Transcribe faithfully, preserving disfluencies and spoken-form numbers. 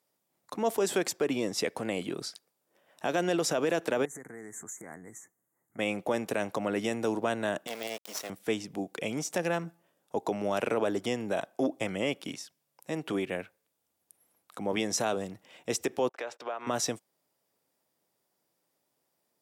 ¿Cómo fue su experiencia con ellos? Háganmelo saber a través de redes sociales. Me encuentran como Leyenda Urbana M X en Facebook e Instagram o como arroba leyenda U M X en Twitter. Como bien saben, este podcast va más en